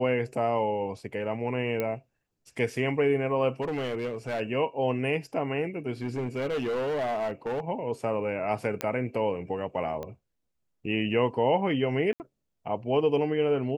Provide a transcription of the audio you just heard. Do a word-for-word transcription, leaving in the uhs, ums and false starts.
apuesta o si cae la moneda, es que siempre hay dinero de por medio. O sea, yo honestamente, te soy sincero, yo a- acojo, o sea, lo de acertar en todo, en pocas palabras. Y yo cojo y yo miro, apuesto todos los millones del mundo